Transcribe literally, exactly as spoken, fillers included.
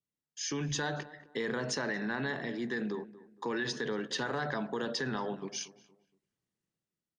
Zuntzak erratzaren lana egiten du, kolesterol txarra kanporatzen lagunduz.